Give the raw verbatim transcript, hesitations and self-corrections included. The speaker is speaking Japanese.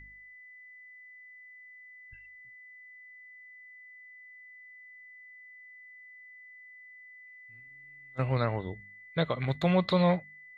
なるほど、なるほど。なんか、もともとの